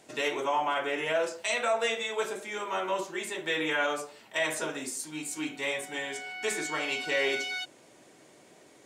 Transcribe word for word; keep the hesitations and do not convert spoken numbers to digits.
to date with all my videos, and I'll leave you with a few of my most recent videos and some of these sweet, sweet dance moves. This is Rainy Cage.